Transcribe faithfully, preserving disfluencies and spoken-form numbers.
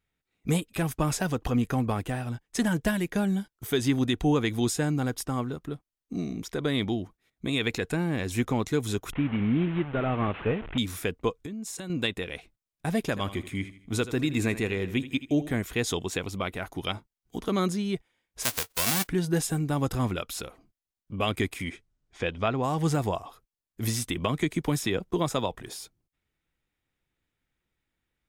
Mais quand vous pensez à votre premier compte bancaire, tu sais, dans le temps à l'école, là, vous faisiez vos dépôts avec vos scènes dans la petite enveloppe. Là. Hum, c'était bien beau. Mais avec le temps, à ce vieux compte-là vous a coûté des milliers de dollars en frais, puis vous ne faites pas une scène d'intérêt. Avec la Banque Q, vous obtenez des intérêts élevés et aucun frais sur vos services bancaires courants. Autrement dit, ça fait pas mal plus de scènes dans votre enveloppe, ça. Banque Q. Faites valoir vos avoirs. Visitez banque q point c a pour en savoir plus.